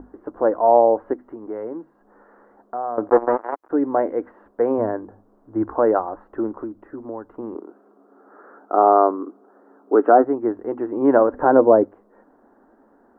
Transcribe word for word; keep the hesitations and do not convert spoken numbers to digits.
to play all sixteen games, uh, then they actually might expand the playoffs to include two more teams, um, which I think is interesting. You know, it's kind of like